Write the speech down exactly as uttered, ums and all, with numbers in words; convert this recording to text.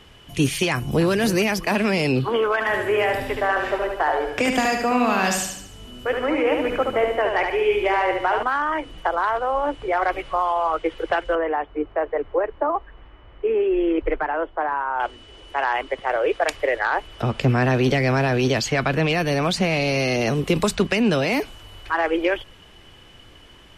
Ticia. Muy buenos días, Carmen. Muy buenos días, ¿qué tal? ¿Cómo estáis? ¿Qué tal? ¿Cómo vas? Pues muy bien, muy contentos aquí ya en Palma, instalados y ahora mismo disfrutando de las vistas del puerto y preparados para, para empezar hoy, para estrenar. Oh, qué maravilla, qué maravilla. Sí, aparte, mira, tenemos eh, un tiempo estupendo, ¿eh? Maravilloso.